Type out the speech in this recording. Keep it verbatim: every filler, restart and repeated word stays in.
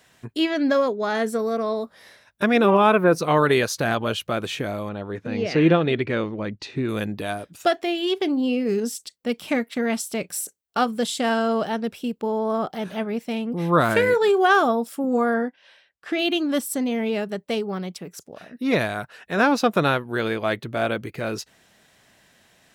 even though it was a little... I mean, a lot of it's already established by the show and everything, yeah. so you don't need to go like too in depth. But they even used the characteristics of the show and the people and everything right. fairly well for creating this scenario that they wanted to explore. Yeah, and that was something I really liked about it because